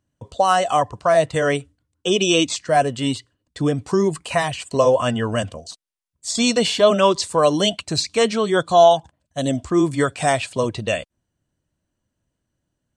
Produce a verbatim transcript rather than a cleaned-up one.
Apply our proprietary eighty-eight strategies to improve cash flow on your rentals. See the show notes for a link to schedule your call and improve your cash flow today.